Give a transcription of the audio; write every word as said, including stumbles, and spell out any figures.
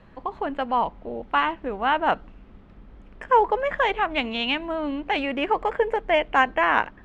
เขาก็ควรจะบอกกูป่ะหรือว่าแบบเขาก็ไม่เคยทำอย่างนี้ไงมึงแต่อยู่ดีเขาก็ขึ้นสเตตัสอะ